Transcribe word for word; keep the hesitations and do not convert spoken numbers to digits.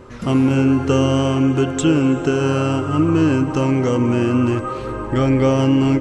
Amentam betente, amentam gamene, gangana